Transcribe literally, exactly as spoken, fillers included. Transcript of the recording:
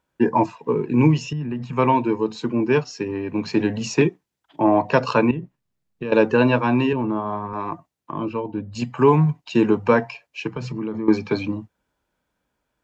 Et en Fr heu, nous ici, l'équivalent de votre secondaire, c'est donc c'est le lycée en quatre années et à la dernière année, on a un un genre de diplôme qui est le bac. Je sais pas si vous l'avez aux États-Unis?